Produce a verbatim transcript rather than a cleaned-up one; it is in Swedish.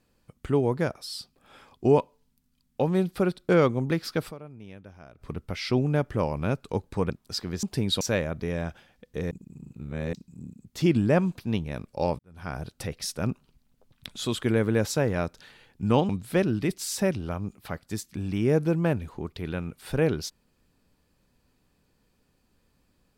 plågas. Och om vi för ett ögonblick ska föra ner det här på det personliga planet och på det, ska vi någonting som säga det eh, med tillämpningen av den här texten, så skulle jag vilja säga att någon väldigt sällan faktiskt leder människor till en frälsning